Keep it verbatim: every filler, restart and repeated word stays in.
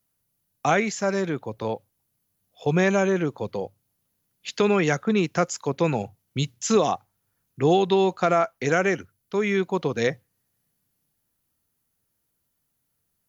愛されること、褒められること、人の役に立つことのみっつは労働から得られるということで、